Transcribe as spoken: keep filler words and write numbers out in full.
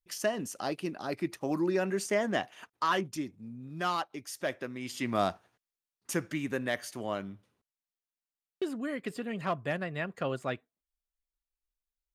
sense. I can I could totally understand that. I did not expect a Mishima to be the next one. It's weird considering how Bandai Namco is like